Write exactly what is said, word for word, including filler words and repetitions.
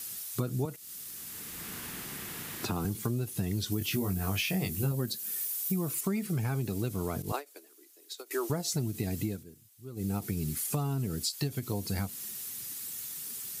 but what time from the things which you are now ashamed. In other words, you are free from having to live a right life and everything. So if you're wrestling with the idea of it really not being any fun, or it's difficult to have